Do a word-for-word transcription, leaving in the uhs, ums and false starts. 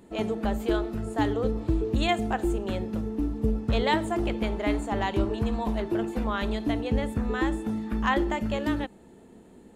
educación, salud y esparcimiento. El alza que tendrá el salario mínimo el próximo año también es más alta que la